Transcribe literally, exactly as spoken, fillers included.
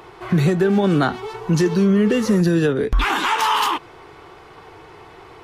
মেয়েদের মন না যে দুই মিনিটেই চেঞ্জ হয়ে যাবে।